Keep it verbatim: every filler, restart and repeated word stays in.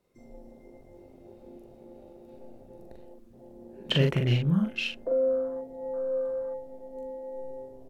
Retenemos.